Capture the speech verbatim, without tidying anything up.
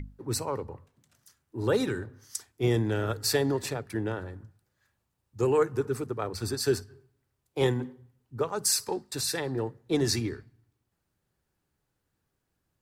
It was audible. Later, in uh, Samuel chapter nine, the Lord, that's what the Bible says. It says, and God spoke to Samuel in his ear.